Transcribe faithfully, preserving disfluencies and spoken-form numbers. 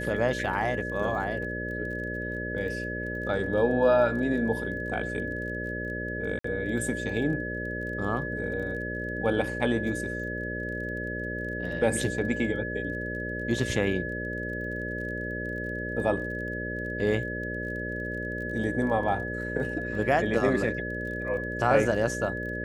يا باشا عارف اه عارف. ماشي طيب، هو مين المخرج بتاع الفيلم؟ آه، يوسف شاهين اه آه، ولا خالد يوسف؟ آه، بس يوسف مش هديك اجابات تاني. يوسف شاهين. غلط. ايه الاتنين مع بعض. بجد الاتنين مش والله؟ هتبقى. بتهزر ايوه يا اسطى.